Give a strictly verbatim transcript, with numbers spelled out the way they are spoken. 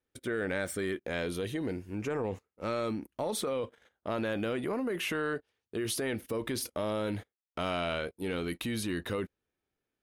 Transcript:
an athlete, as a human in general. Um, also, on that note, you want to make sure that you're staying focused on, uh, you know, the cues of your coach.